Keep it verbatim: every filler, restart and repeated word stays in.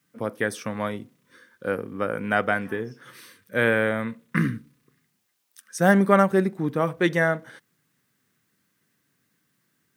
پادکست شمایی و نبنده. سعی میکنم خیلی کوتاه بگم.